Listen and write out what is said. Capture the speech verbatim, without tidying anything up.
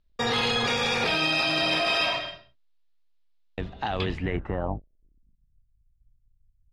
Five hours later.